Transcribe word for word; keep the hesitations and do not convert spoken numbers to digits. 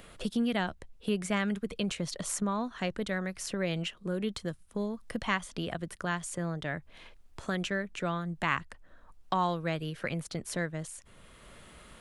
Picking it up, he examined with interest a small hypodermic syringe loaded to the full capacity of its glass cylinder, plunger drawn back, all ready for instant service.